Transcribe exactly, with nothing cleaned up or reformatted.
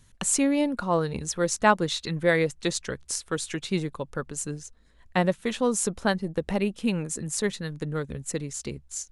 Assyrian colonies were established in various districts for strategical purposes, and officials supplanted the petty kings in certain of the northern city-states.